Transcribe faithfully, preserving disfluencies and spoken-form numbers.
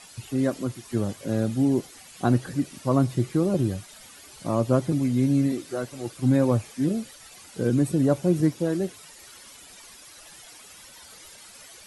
şey yapmak istiyorlar. Ee, bu hani klip falan çekiyorlar ya. Aa, zaten bu yeni yeni zaten oturmaya başlıyor. Ee, mesela yapay zeka ile